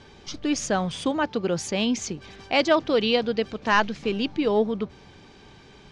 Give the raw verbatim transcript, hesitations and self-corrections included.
A Constituição sul-mato-grossense é de autoria do deputado Felipe Orro do